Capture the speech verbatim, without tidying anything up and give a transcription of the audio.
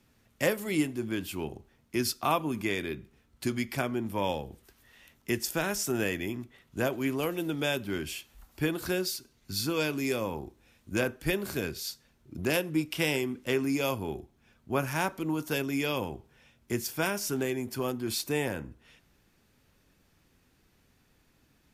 Every individual is obligated to become involved. It's fascinating that we learn in the Medrash, Pinchas zu Eliyahu, that Pinchas then became Eliyahu. What happened with Eliyahu? It's fascinating to understand